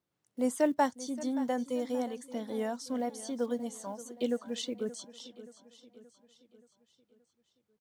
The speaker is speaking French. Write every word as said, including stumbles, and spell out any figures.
Les seules parties dignes d'intérêt à l'extérieur sont l'abside Renaissance et le clocher gothique.